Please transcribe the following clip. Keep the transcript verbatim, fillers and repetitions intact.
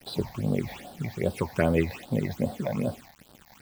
Szoktunk még, ezeket szoktál még nézni benne.